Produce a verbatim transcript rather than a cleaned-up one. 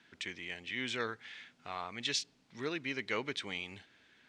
to the end user, um, and just really be the go-between